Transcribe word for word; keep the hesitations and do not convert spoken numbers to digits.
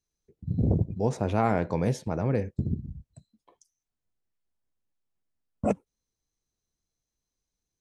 ¿Vos allá comés matambre?